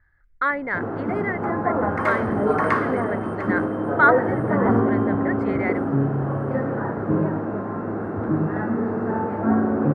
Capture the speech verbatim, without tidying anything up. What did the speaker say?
ఆయన ఇళయరాజా మరియు ఆయన సోదరులు నిర్వహిస్తున్న పాపులర్ బ్రదర్స్ బృందంలో చేరారు.